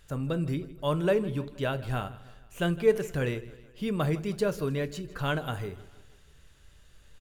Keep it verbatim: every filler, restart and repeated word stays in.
संबंधी ऑनलाईन युक्त्या घ्या संकेतस्थळे ही माहितीच्या सोन्याची खाण आहे.